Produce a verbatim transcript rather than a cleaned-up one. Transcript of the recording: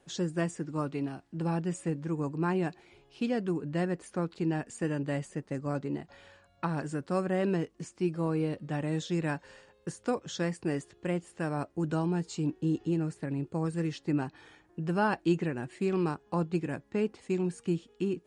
šezdeset godina, dvadeset drugog maja hiljadu devetsto sedamdesete. godine, a za to vreme stigao je da režira sto šesnaest predstava u domaćim i inostranim pozorištima, dva igrana filma, odigra pet filmskih i